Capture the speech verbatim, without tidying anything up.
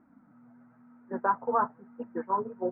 Le parcours artistique de Jean-Louis Bonpland.